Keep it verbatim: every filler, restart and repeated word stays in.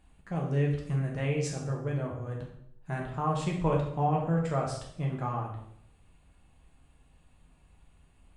God lived in the days of her widowhood, and how she put all her trust in God.